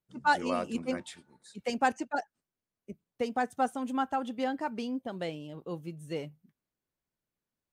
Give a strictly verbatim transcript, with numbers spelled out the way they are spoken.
de lá e, e, do tem, Netflix. E tem, participa, e tem participação de uma tal de Bianca Bin também, eu ouvi dizer.